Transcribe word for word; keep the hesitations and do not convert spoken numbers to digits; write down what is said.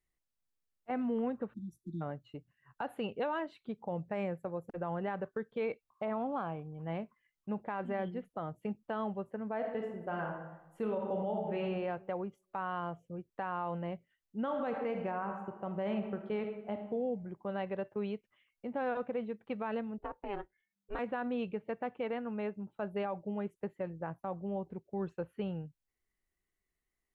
É muito frustrante. Assim, eu acho que compensa você dar uma olhada porque é online, né? No caso, é à Uhum. distância. Então, você não vai precisar se locomover até o espaço e tal, né? Não vai ter gasto também, porque é público, né? Gratuito. Então, eu acredito que vale muito a pena. Mas, amiga, você está querendo mesmo fazer alguma especialização, algum outro curso assim?